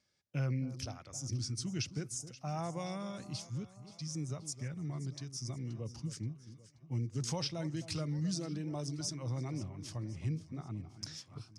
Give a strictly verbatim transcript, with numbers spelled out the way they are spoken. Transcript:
Ähm, klar, das ist ein bisschen zugespitzt, aber ich würde diesen Satz gerne mal mit dir zusammen überprüfen und würde vorschlagen, wir klamüsern den mal so ein bisschen auseinander und fangen hinten an.